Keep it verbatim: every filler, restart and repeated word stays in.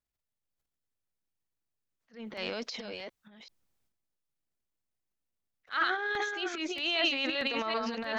treinta y ocho días. Ah, sí, sí, sí, así le tomamos una